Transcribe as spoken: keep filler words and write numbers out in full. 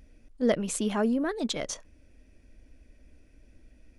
Let me see how you manage it.